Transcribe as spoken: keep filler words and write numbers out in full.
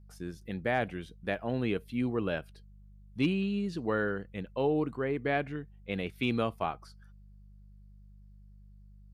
foxes and badgers that only a few were left. These were an old gray badger and a female fox.